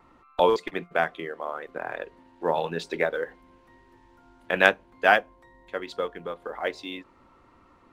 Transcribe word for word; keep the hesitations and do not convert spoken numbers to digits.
always keep in the back of your mind that we're all in this together. And that, that can be spoken both for high seas